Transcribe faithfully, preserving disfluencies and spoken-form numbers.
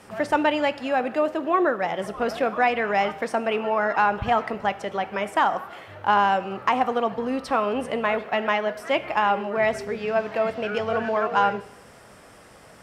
For somebody like you, I would go with a warmer red as opposed to a brighter red for somebody more um, pale complected like myself. Um, I have a little blue tones in my, in my lipstick, um, whereas for you, I would go with maybe a little more um,